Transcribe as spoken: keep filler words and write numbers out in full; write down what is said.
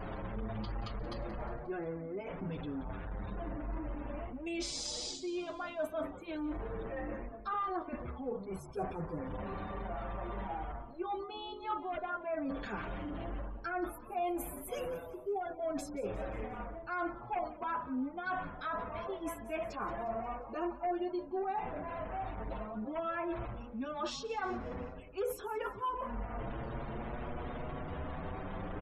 Yo, let me do it. Me shame I used to steal all of the promise drop a gun. You mean you go to America and spend six whole months there and come back not a piece better than how you did go? Why? You're no shame. It's how you come.